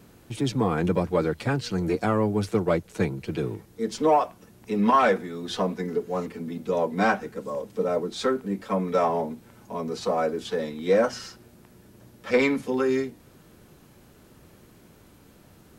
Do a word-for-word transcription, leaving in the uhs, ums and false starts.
his mind about whether canceling the Arrow was the right thing to do. It's not, in my view, something that one can be dogmatic about, but I would certainly come down on the side of saying yes, painfully,